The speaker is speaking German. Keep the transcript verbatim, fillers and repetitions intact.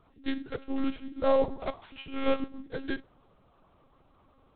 den katholischen Glauben abzuschwören und erlebt